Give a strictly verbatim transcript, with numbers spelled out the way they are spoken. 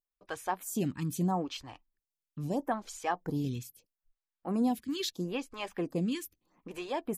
что-то совсем антинаучное. В этом вся прелесть. У меня в книжке есть несколько мест, где я писала